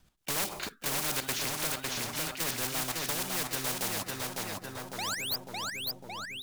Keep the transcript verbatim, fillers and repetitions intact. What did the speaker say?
Tlaloc è una delle città più antiche dell'Amazzonia e della Bolivia.